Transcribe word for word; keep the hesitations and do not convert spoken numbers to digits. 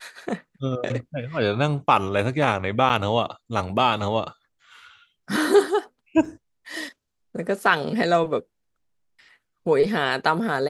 เออแต่เขาอาจจะนั่งปั่นอะไรสักอย่างในบ้านเขาอะหลังบ้านเขาอะ แล้วก็สั่งให้เราแบบโหยหาตามหาแหล่